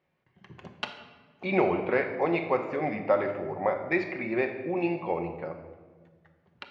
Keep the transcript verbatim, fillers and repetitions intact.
Inoltre ogni equazione di tale forma descrive un'inconica.